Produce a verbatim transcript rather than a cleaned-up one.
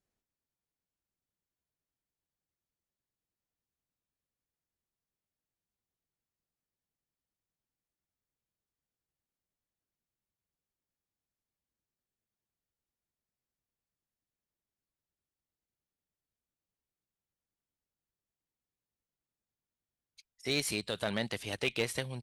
Sí, sí, totalmente. Fíjate que este es un